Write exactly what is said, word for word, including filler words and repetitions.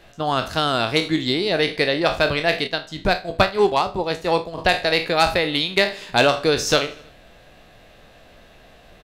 Non, un train régulier avec d'ailleurs Fabrina qui est un petit peu accompagné au bras pour rester en contact avec Raphaël Ling alors que Sorina...